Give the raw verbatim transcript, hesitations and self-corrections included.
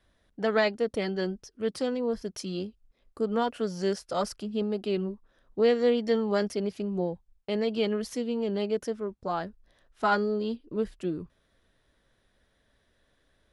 The ragged attendant, returning with the tea, could not resist asking him again whether he didn't want anything more, and again receiving a negative reply, finally withdrew.